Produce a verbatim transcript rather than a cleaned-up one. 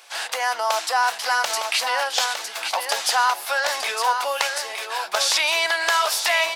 Der Nordatlantik knirscht, auf den Tafeln Geopolitik, Maschinen aus Denken.